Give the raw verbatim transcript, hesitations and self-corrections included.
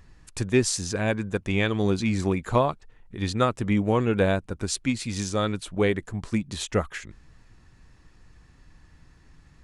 To this is added that the animal is easily caught. It is not to be wondered at that the species is on its way to complete destruction.